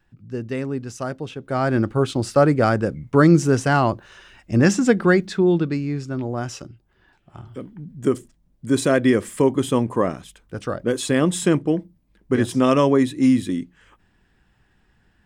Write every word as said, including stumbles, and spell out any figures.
the Daily Discipleship Guide and a Personal Study Guide that brings this out. And this is a great tool to be used in a lesson. Uh, the This idea of focus on Christ. That's right. That sounds simple, but yes. It's not always easy.